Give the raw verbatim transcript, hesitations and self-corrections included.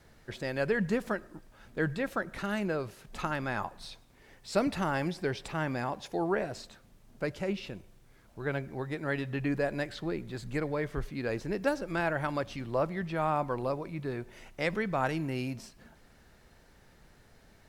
Understand? Now, there are different, there are different kind of timeouts. Sometimes there's timeouts for rest, vacation. We're gonna we're getting ready to do that next week. Just get away for a few days. And it doesn't matter how much you love your job or love what you do. Everybody needs